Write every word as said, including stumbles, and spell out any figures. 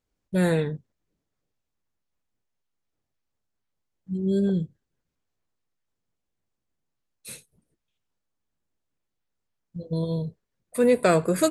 네. 음, 음. 그니까요. 그